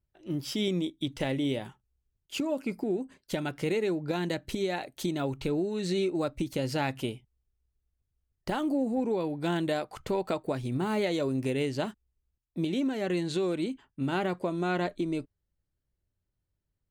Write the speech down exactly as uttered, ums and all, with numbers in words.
nchini Italia. Chuo Kikuu cha Makerere Uganda pia kina uteuzi wa picha zake. Tangu uhuru wa Uganda kutoka kwa himaya ya Uingereza, milima ya Rwenzori mara kwa mara ime